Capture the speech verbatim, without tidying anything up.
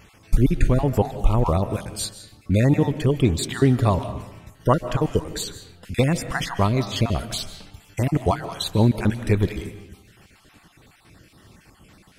Three twelve volt power outlets, manual tilting steering column, front tow hooks, gas pressurized shocks, and wireless phone connectivity.